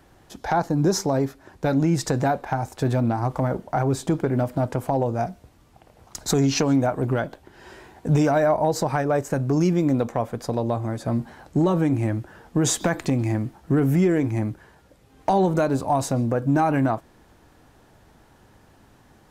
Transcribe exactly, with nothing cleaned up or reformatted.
path in this life that leads to that path to Jannah. How come I, I was stupid enough not to follow that? So he's showing that regret. The ayah also highlights that believing in the Prophet ﷺ, loving him, respecting him, revering him, all of that is awesome, but not enough.